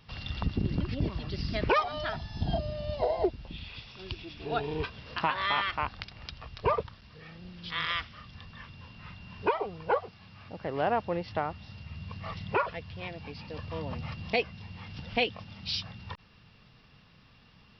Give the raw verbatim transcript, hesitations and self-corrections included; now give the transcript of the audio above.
You just kept it on top. That was a good boy. Ah. Ah. Okay, let up when he stops. I can if he's still pulling. Hey! Hey! Shh!